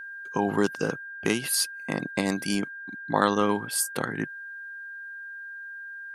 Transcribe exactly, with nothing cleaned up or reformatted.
over the bass and Andy Marlowe started.